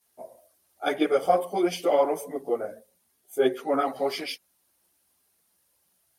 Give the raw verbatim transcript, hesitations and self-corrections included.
اگه بخواد خودش تعارف میکنه. فکر کنم خوشش